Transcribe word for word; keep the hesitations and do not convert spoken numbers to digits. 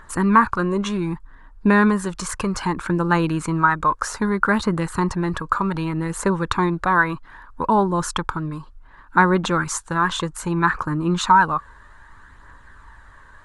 and Macklin the Jew, murmurs of discontent from the ladies in my box, who regretted their sentimental comedy and their silver-toned Barry, were all lost upon me. I rejoiced that I should see Macklin in Shylock.